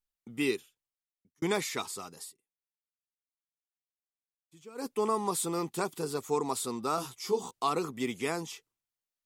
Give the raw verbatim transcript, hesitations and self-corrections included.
bir. Günəş şahzadəsi. Ticarət donanmasının təptəzə formasında çox arıq bir gənc